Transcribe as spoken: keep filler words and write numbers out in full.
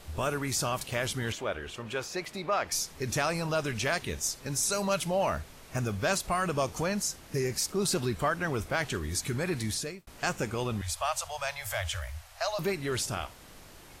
Buttery soft cashmere sweaters from just sixty bucks, Italian leather jackets, and so much more. And the best part about Quince, they exclusively partner with factories committed to safe, ethical, and responsible manufacturing. Elevate your style